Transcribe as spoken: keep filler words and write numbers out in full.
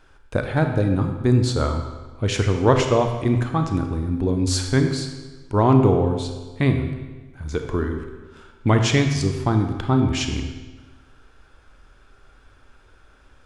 that had they not been so, I should have rushed off incontinently and blown Sphinx, Bron d'Ors, and, as it proved, my chances of finding the time machine.